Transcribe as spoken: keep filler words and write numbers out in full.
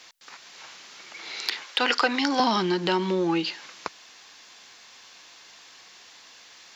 только милана домой